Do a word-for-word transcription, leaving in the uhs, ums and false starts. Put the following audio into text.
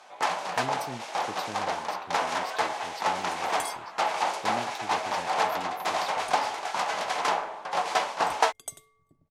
Hamilton quaternions can be used to replace many matrices, but not to represent every phosphorus.